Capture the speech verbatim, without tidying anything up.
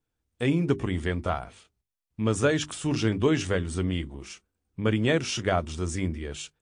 Ainda por inventar. Mas eis que surgem dois velhos amigos, marinheiros chegados das Índias,